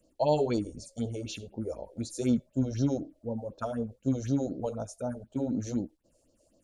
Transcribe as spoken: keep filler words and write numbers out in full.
always in Haitian Creole. We say toujours one more time, toujours one last time, toujours.